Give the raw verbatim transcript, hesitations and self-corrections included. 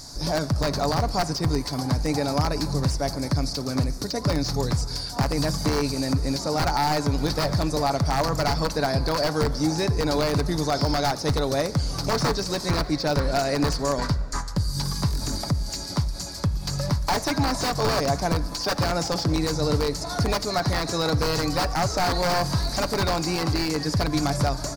have like a lot of positivity coming, I think, and a lot of equal respect when it comes to women, particularly in sports. I think that's big, and, and it's a lot of eyes, and with that comes a lot of power, but I hope that I don't ever abuse it in a way that people's like, oh my God, take it away. More so just lifting up each other uh, in this world. I take myself away. I kind of shut down the social medias a little bit, connect with my parents a little bit, and that outside world, kind of put it on D and D and just kind of be myself.